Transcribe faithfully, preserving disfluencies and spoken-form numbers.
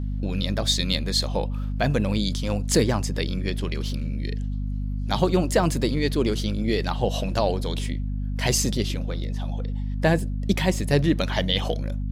五年到十年的时候，坂本龙一已经用这样子的音乐做流行音乐，然后用这样子的音乐做流行音乐，然后红到欧洲去开世界巡回演唱会，但是一开始在日本还没红了，